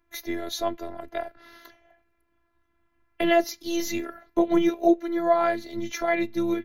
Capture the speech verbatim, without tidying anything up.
or something like that. And that's easier. But when you open your eyes and you try to do it